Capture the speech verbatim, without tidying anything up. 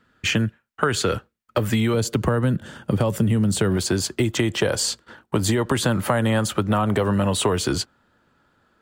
HRSA of the U S Department of Health and Human Services, H H S, with zero percent finance with non-governmental sources.